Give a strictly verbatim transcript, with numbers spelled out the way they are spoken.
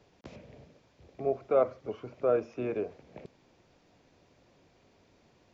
мухтар сто шестая серия